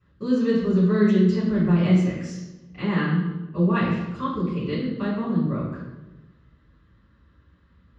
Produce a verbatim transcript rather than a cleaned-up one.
Elizabeth was a virgin tempered by Essex. Anne, a wife complicated by Bolingbroke.